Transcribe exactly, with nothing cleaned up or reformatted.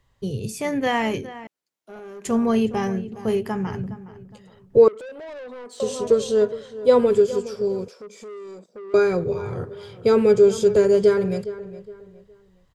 你现在呃，周末一般会干嘛呢？我周末的话，其实就是要么就是出出去户外玩儿，要么就是待在家里面。